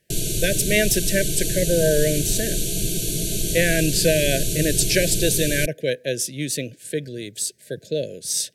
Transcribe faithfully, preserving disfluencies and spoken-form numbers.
That's man's attempt to cover our own sin. And, uh, and it's just as inadequate as using fig leaves for clothes.